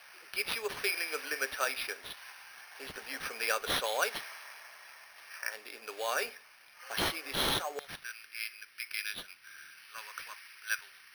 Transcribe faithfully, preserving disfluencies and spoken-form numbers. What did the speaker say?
gives you a feeling of limitations. Here's the view from the other side, hand in the way. I see this so often in beginners and lower club level